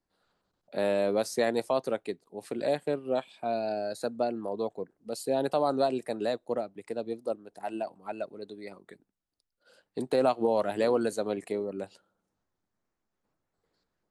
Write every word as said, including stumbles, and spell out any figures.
آه بس يعني فترة كده، وفي الآخر راح آه ساب بقى الموضوع كله. بس يعني طبعا بقى اللي كان لاعب كرة قبل كده بيفضل متعلق ومعلق ولاده بيها وكده. انت ايه الأخبار، أهلاوي ولا زملكاوي ولا؟